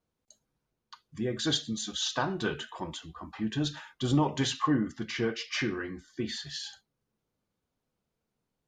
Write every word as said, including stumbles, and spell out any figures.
The existence of standard quantum computers does not disprove the Church-Turing thesis.